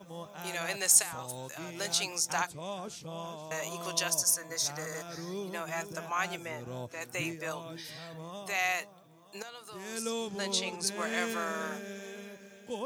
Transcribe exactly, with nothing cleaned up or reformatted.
you know, in the South, uh, lynchings, doc- the Equal Justice Initiative, you know, at the monument that they built, that none of those lynchings were ever